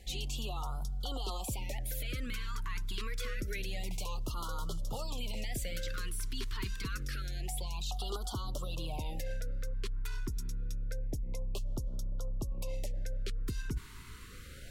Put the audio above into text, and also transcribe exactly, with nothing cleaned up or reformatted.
G T R. Email us at fanmail at gamertagradio dot com or leave a message on speakpipe dot com slash gamertagradio.